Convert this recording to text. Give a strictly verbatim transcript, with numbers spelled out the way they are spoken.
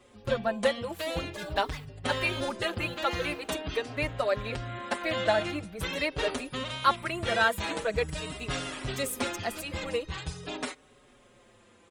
ਪ੍ਰਬੰਧਨ ਨੂੰ ਫੋਨ ਕੀਤਾ ਅਤੇ ਹੋਟਲ ਦੇ ਕਮਰੇ ਵਿੱਚ ਗੰਦੇ ਤੌਲੀਏ ਅਤੇ ਦਾਗੀ ਬਿਸਤਰੇ ਪ੍ਰਤੀ ਆਪਣੀ ਨਾਰਾਜ਼ਗੀ ਪ੍ਰਗਟ ਕੀਤੀ, ਜਿਸ ਵਿੱਚ ਅਸੀਂ ਹੁਣੇ